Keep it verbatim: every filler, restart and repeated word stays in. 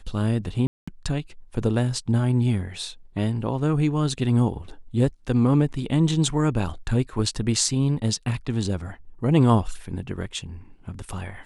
replied that he knew Tyke for the last nine years, and although he was getting old, yet the moment the engines were about, Tyke was to be seen as active as ever, running off in the direction of the fire.